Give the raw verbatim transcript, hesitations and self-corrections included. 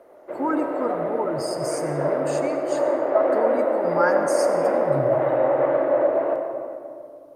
Kolikor bolj si se mi všeč, toliko manj si drugim.